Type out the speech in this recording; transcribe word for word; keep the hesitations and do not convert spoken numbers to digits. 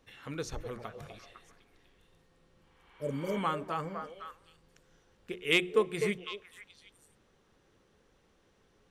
हमने सफलता पाई है। और मैं मानता हूं कि एक तो किसी